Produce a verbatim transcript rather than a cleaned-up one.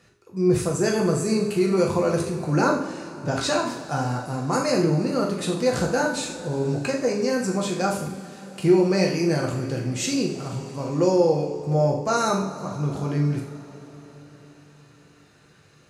מפזר רמזים כאילו יכול ללכת עם כולם, ועכשיו המאני הלאומי או התקשורתי החדש, או מוקד העניין זה משה גפני, כי הוא אומר, הנה אנחנו יותר גמישים, אנחנו כבר לא כמו פעם, אנחנו יכולים